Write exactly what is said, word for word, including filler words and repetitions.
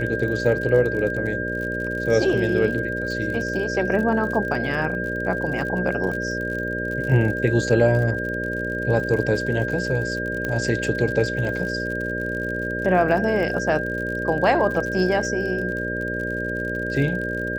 Rico, ¿te gusta harto la verdura también? O sea, vas comiendo Sí, verduritas, sí. sí, sí, siempre es bueno acompañar la comida con verduras. Mm, ¿Te gusta la, la torta de espinacas? ¿Has, has hecho torta de espinacas? Pero hablas de, o sea, con huevo, tortillas y... Sí,